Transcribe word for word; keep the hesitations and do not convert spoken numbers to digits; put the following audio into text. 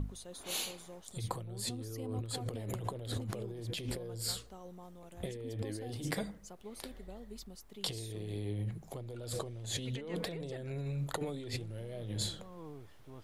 he conocido, no sé, por ejemplo, conozco un par de chicas eh, de Bélgica que cuando las conocí yo tenían como diecinueve años